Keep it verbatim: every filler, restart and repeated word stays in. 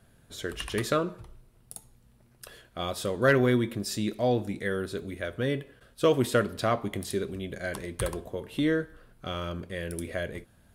search JSON. Uh, so right away we can see all of the errors that we have made. So if we start at the top, we can see that we need to add a double quote here, um, and we had a